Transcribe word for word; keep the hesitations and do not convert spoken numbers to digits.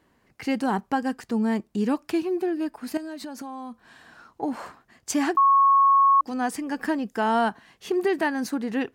그래도 아빠가 그동안 이렇게 힘들게 고생하셔서 오, 제 학구나 생각하니까 힘들다는 소리를